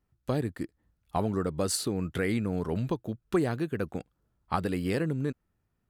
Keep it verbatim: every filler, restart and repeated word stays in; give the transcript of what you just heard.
கடுப்பா இருக்கு! அவங்களோட பஸ்ஸும் ட்ரெயினும் ரொம்ப குப்பையாக கிடக்கும், அதுல ஏறணும்னு